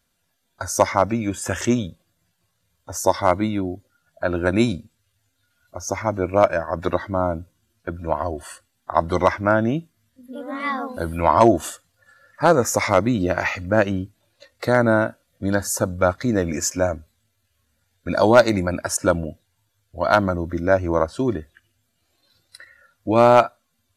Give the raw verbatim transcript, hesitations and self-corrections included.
الصحابي السخي، الصحابي الغني، الصحابي الرائع عبد الرحمن بن عوف. عبد الرحمن بن عوف هذا الصحابي يا أحبائي كان من السباقين للإسلام، من أوائل من أسلموا وآمنوا بالله ورسوله، وكان